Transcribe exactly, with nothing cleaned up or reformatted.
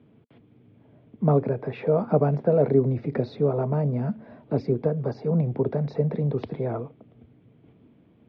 Malgrat això, abans de la reunificació alemanya, la ciutat va ser un important centre industrial.